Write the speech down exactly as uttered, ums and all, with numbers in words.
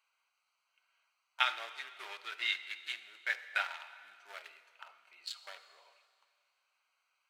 Anodd i'w dod o hyd i unrhyw beth da i'w dweud am fis Chwefror.